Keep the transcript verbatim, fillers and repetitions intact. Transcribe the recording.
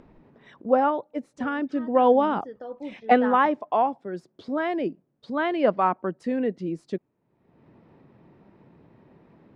Well, it's 就是 time to 他到 grow 名 up. 字都不知 And 道。 life offers plenty, plenty of opportunities to